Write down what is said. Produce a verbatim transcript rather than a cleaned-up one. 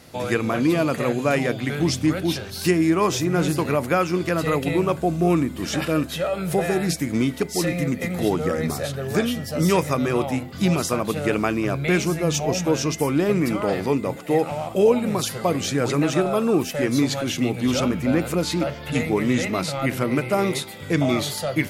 Η Γερμανία να τραγουδάει αγγλικούς τύπους και οι Ρώσοι να ζητοκραυγάζουν και να τραγουδούν από μόνοι τους. Ήταν φοβερή στιγμή και πολύ τιμητικό για εμάς. Δεν νιώθαμε ότι ήμασταν από τη Γερμανία. Παίζοντας ωστόσο στο Λένιν το ογδόντα οκτώ, όλοι μας παρουσίαζαν ως Γερμανούς και εμείς χρησιμοποιούσαμε την έκφραση «οι γονείς μας ήρθαν με τάγκς, εμείς ήρθαμε